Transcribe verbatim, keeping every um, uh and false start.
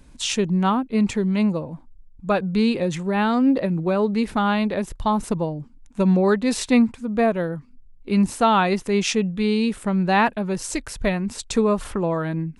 should not intermingle, but be as round and well-defined as possible. The more distinct the better. In size they should be from that of a sixpence to a florin.